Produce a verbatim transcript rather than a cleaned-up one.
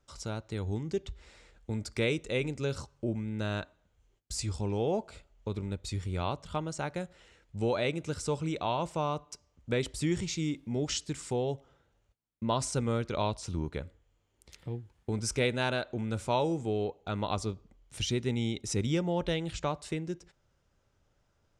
achtzehnten Jahrhundert und geht eigentlich um einen Psychologen oder um einen Psychiater, kann man sagen, der eigentlich so ein bisschen anfängt, weißt, psychische Muster von Massenmördern anzuschauen. Oh. Und es geht dann um einen Fall, wo ähm, also verschiedene Serienmorde eigentlich stattfinden.